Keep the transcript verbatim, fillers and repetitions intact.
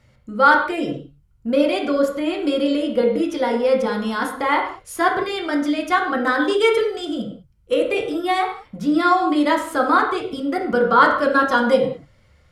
वाकई, मेरे दोस्तें मेरे लेई गड्डी चलाइयै जाने आस्तै सभनें मंजलें चा मनाली गै चुननी ही। एह् ते इ'यां ऐ जि'यां ओह् मेरा समां ते इंधन बर्बाद करना चांह्दे न!